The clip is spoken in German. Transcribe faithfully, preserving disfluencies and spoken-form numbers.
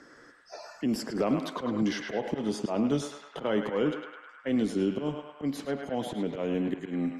Insgesamt konnten die Sportler des Landes drei Gold-, eine Silber- und zwei Bronzemedaillen gewinnen.